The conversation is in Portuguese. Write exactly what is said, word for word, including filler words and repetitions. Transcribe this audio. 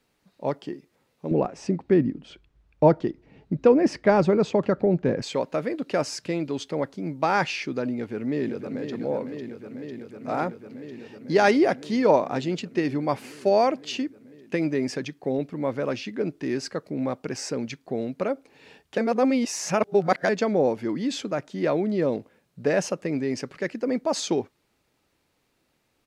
Ok, vamos lá, cinco períodos. Ok, então nesse caso, olha só o que acontece. Ó, tá vendo que as candles estão aqui embaixo da linha vermelha, da média móvel? Tá? E aí aqui, ó, a gente teve uma forte tendência de compra, uma vela gigantesca com uma pressão de compra, que é a média móvel. Isso daqui é a união dessa tendência, porque aqui também passou.